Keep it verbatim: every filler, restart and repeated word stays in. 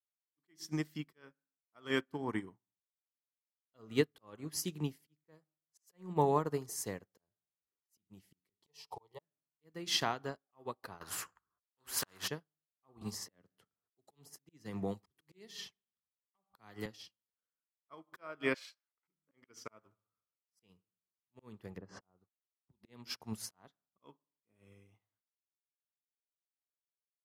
O que significa aleatório? Aleatório significa sem uma ordem certa. Significa que a escolha é deixada ao acaso, ou seja, ao incerto. Ou como se diz em bom português, ao calhas. Ao calhas. Engraçado. Sim, muito engraçado. Podemos começar? Ok.